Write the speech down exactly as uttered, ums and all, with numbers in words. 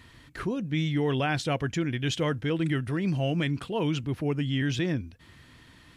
could be your last opportunity to start building your dream home and close before the year's end.